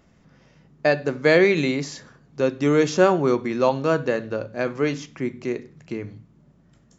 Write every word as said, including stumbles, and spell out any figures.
at the very least the duration will be longer than the average cricket game